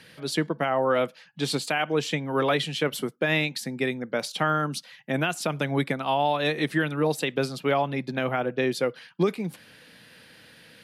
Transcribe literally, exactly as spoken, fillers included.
The superpower of just establishing relationships with banks and getting the best terms. And that's something we can all, if you're in the real estate business, we all need to know how to do. So looking